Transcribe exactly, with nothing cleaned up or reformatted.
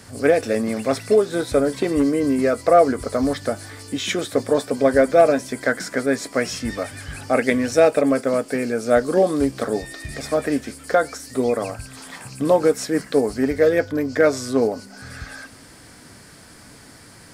Вряд ли они им воспользуются, но тем не менее я отправлю, потому что из чувства просто благодарности, как сказать спасибо организаторам этого отеля за огромный труд. Посмотрите, как здорово. Много цветов, великолепный газон.